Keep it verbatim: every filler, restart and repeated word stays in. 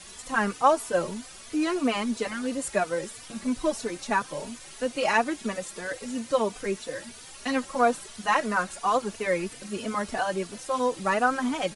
This time also, the young man generally discovers, in compulsory chapel, that the average minister is a dull preacher. And of course, that knocks all the theories of the immortality of the soul right on the head.